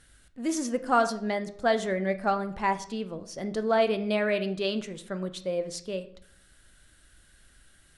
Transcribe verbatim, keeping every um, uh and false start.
This is the cause of men's pleasure in recalling past evils, and delight in narrating dangers from which they have escaped.